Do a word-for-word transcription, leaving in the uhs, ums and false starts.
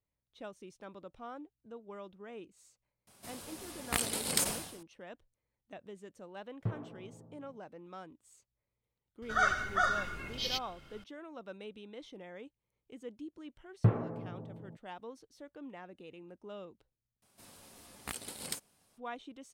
Chelsea stumbled upon the World Race, an interdenominational mission trip that visits eleven countries in eleven months. Greenwood's new book, Leave It All, The Journal of a Maybe Missionary, is a deeply personal account of her travels circumnavigating the globe. Why she decided